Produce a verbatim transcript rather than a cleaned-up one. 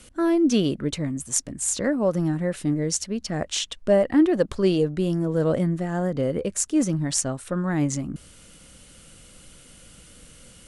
"Ah, indeed," returns the spinster, holding out her fingers to be touched, but under the plea of being a little invalided, excusing herself from rising.